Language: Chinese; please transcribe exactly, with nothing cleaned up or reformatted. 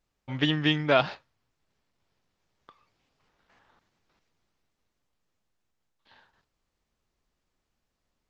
冷冰冰的。